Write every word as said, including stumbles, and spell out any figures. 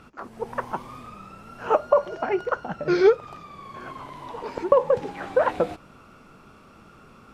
Oh my god! Holy crap!